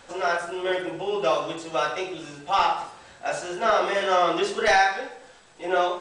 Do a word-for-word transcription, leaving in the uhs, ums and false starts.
I'm not an American Bulldog with you. I think it was his pops. I says, nah, man, um, this would happen, you know.